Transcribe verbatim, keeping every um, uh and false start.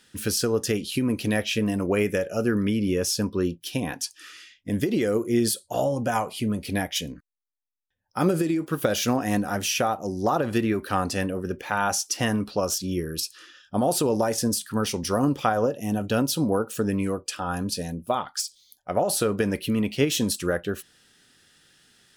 facilitate human connection in a way that other media simply can't. And video is all about human connection. I'm a video professional and I've shot a lot of video content over the past ten plus years. I'm also a licensed commercial drone pilot and I've done some work for the New York Times and Vox. I've also been the communications director